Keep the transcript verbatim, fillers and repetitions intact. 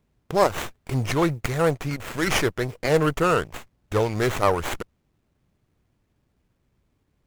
Plus, enjoy guaranteed free shipping and returns. Don't miss our special